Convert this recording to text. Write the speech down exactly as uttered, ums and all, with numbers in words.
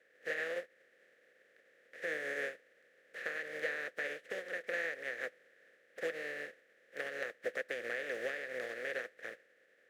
แล้วคือทานยาไปช่วงแรกๆเนี่ยครับคุณนอนหลับปกติไหมหรือว่ายังนอนไม่หลับครับ